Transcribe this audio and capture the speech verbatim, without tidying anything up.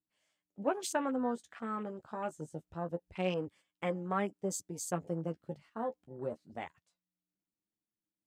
What are some of the most common causes of pelvic pain, and might this be something that could help with that?